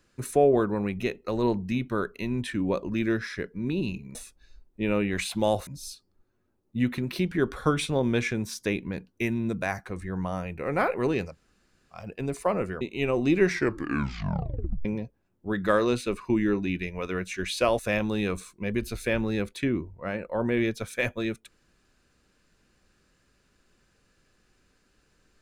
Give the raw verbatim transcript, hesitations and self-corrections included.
forward, when we get a little deeper into what leadership means, you know, your small things, you can keep your personal mission statement in the back of your mind, or not really in the in the front of your, you know, leadership is regardless of who you're leading, whether it's yourself, family of, maybe it's a family of two, right? Or maybe it's a family of two.